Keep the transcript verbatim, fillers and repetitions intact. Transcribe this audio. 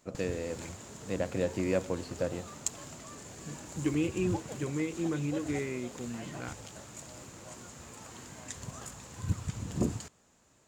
parte de, de la creatividad publicitaria. Yo me, yo me imagino que con la